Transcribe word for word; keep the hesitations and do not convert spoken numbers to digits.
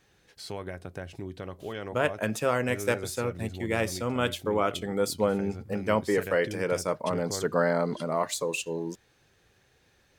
szolgáltatást nyújtanak olyanokat. But until our next episode, thank you guys so much for watching this one, and don't be afraid to hit us up on Instagram and our socials.